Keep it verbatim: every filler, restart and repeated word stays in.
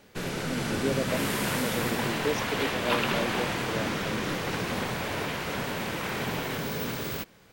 Majoria de camps amb els agricultors que regalaven l'aigua durant anys.